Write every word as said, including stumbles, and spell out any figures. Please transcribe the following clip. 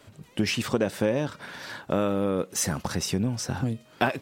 de chiffre d'affaires. Euh, c'est impressionnant, ça. Oui. Ah,